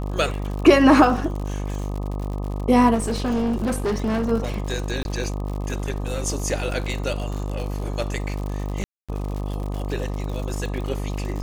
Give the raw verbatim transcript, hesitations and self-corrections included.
Mann. Genau. Ja, das ist schon lustig, ne? So. Der, der, der, der tritt mit einer Sozialagenda an auf Mathematik. Habt ihr denn irgendwann mal seine Biografie gelesen?